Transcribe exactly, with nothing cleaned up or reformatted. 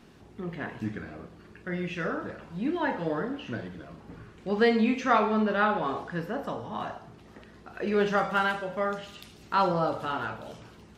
Okay. You can have it. Are you sure? Yeah. You like orange? No, you can have it. Well, then you try one that I want, because that's a lot. You want to try pineapple first? I love pineapple.